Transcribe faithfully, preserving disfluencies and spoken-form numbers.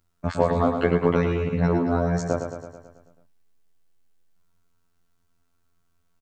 una forma, pero por ahí en alguna debe estar.